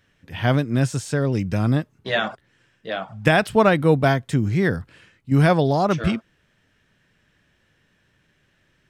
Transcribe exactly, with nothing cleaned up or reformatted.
haven't necessarily done it. Yeah. Yeah. That's what I go back to here. You have a lot of sure. people